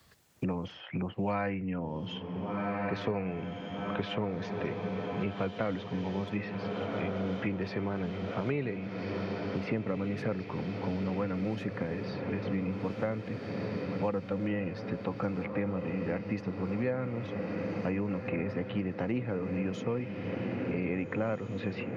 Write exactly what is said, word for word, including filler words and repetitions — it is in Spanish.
los, los huayños, que son, que son este, infaltables, como vos dices, en un fin de semana en familia, y, y siempre amenizarlo con, con una buena música es, es bien importante. Ahora también este, tocando el tema de, de artistas bolivianos, hay uno que es de aquí de Tarija, de donde yo soy, eh, Eric Claros, no sé si